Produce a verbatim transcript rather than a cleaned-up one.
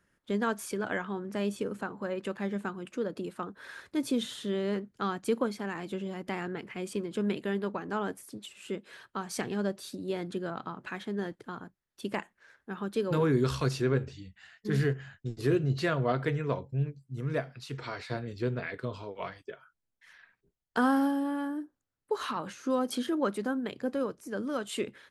人到齐了，然后我们在一起返回，就开始返回住的地方。那其实啊、呃，结果下来就是大家蛮开心的，就每个人都管到了自己就是啊、呃、想要的体验，这个啊、呃、爬山的啊、呃、体感。然后这个我那我有一个好奇的问题，就嗯。是你觉得你这样玩跟你老公，你们俩人去爬山，你觉得哪个更好玩一点？啊，不好说。其实我觉得每个都有自己的乐趣。